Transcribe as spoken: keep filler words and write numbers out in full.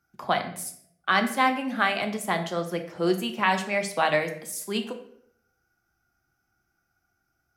Quince. I'm snagging high-end essentials like cozy cashmere sweaters, sleek